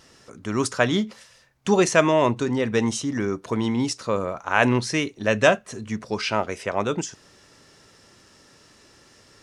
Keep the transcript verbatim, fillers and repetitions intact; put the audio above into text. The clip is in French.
de l'Australie. Tout récemment, Anthony Albanese, le Premier ministre, a annoncé la date du prochain référendum.